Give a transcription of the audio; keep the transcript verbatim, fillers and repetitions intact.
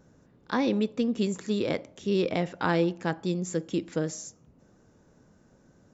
I Am meeting Kinsley At K F I Karting Circuit First